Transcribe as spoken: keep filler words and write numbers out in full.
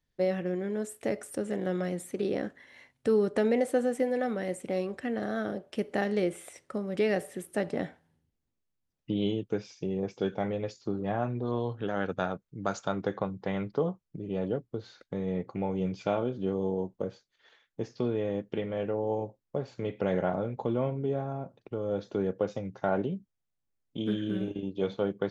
Me dejaron unos textos en la maestría. Tú también estás haciendo una maestría en Canadá. ¿Qué tal es? ¿Cómo llegaste hasta allá? Sí, pues sí, estoy también estudiando, la verdad, bastante contento, diría yo, pues eh, como bien sabes, yo pues estudié primero pues mi pregrado en Colombia, lo estudié pues en Cali Ujú. y yo soy pues